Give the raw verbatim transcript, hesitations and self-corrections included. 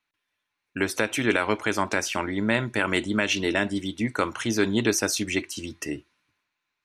Le statut de la représentation lui-même permet d'imaginer l'individu comme prisonnier de sa subjectivité.